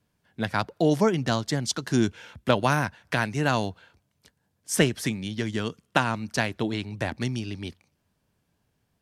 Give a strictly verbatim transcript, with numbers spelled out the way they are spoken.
นะครับ overindulgence ก็คือแปลว่าการที่เราเสพสิ่งนี้เยอะๆตามใจตัวเองแบบไม่มีลิมิต